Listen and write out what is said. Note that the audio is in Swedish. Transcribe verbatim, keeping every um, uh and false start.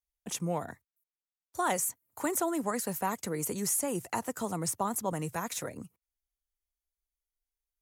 much more. Plus, Quince only works with factories that use safe, ethical, and responsible manufacturing.